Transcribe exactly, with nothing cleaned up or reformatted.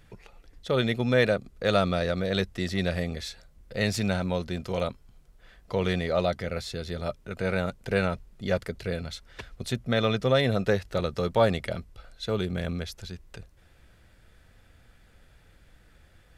Se oli niin kuin meidän elämää ja me elettiin siinä hengessä. Ensinnähän me oltiin tuolla Kolinin alakerrassa ja siellä treena, jätkät treenasi. Mutta sitten meillä oli tuolla Inhan tehtaalla toi painikämppä. Se oli meidän mesta sitten.